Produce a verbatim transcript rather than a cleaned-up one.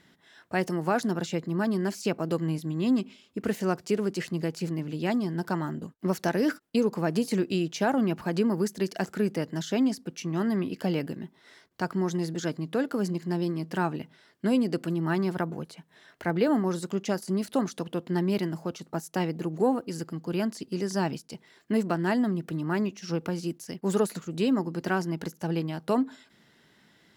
Поэтому важно обращать внимание на все подобные изменения и профилактировать их негативные влияния на команду. Во-вторых, и руководителю, и эйч ар необходимо выстроить открытые отношения с подчиненными и коллегами. Так можно избежать не только возникновения травли, но и недопонимания в работе. Проблема может заключаться не в том, что кто-то намеренно хочет подставить другого из-за конкуренции или зависти, но и в банальном непонимании чужой позиции. У взрослых людей могут быть разные представления о том,